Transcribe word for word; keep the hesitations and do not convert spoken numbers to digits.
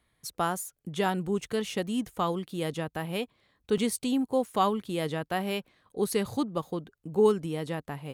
سپاس جان بوجھ کر شدید فاؤل کیا جاتا ہے تو جس ٹیم کو فاؤل کیا جاتا ہے اسے خود بخود گول دیا جاتا ہے۔